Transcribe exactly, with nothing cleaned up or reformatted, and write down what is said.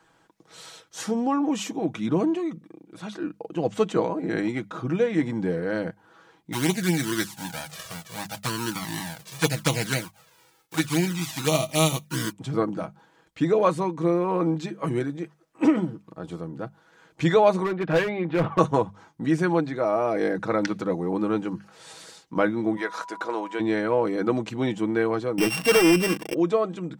숨을 못 쉬고 이런 적이 사실 좀 없었죠. 예, 이게 근래 얘기인데 이게 왜 이렇게 되는지 모르겠습니다. 정말 답답합니다. 진짜 답답하죠. 우리 조은지 씨가 아, 음, 죄송합니다. 비가 와서 그런지 아, 왜 이러지? 아 죄송합니다. 비가 와서 그런지 다행이죠. 미세먼지가 예, 가라앉았더라고요. 오늘은 좀 맑은 공기가 가득한 오전이에요. 예, 너무 기분이 좋네요 하셨는데 실제로 오전 오전 좀